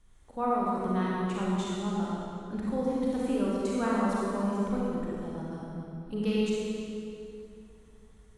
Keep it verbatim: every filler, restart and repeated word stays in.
quarrelled with the man who challenged her lover, and called him to the field two hours before his appointment with her lover, engaged